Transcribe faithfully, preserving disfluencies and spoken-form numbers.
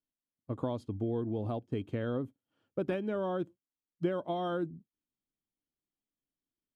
across the board will help take care of. But then there are there are